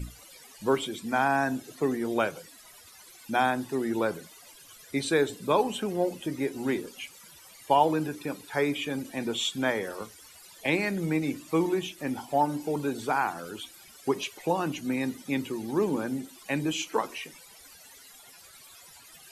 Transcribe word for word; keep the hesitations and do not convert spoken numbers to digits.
verses nine through eleven. nine through eleven. He says, those who want to get rich fall into temptation and a snare, and many foolish and harmful desires, which plunge men into ruin and destruction.